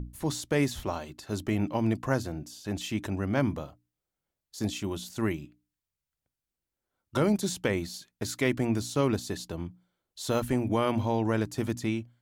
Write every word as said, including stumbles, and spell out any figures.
for spaceflight has been omnipresent since she can remember, since she was three. Going to space, escaping the solar system, surfing wormhole relativity,